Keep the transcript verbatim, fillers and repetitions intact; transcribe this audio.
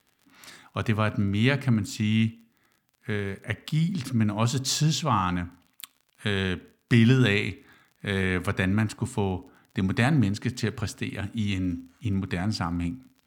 Og det var et mere, kan man sige, øh, agilt, men også tidsvarende øh, billede af, øh, hvordan man skulle få det moderne menneske til at præstere i en, i en moderne sammenhæng.